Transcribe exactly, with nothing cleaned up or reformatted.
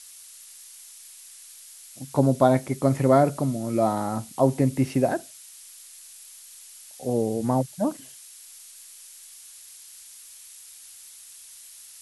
como para que conservar como la autenticidad o más o menos.